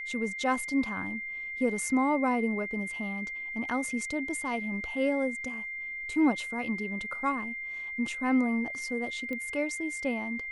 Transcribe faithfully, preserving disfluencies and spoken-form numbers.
She was just in time. He had a small riding whip in his hand, and Elsie stood beside him, pale as death, too much frightened even to cry, and trembling so that she could scarcely stand.